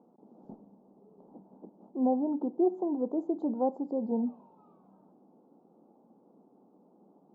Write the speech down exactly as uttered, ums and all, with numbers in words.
новинки песен две тысячи двадцать один.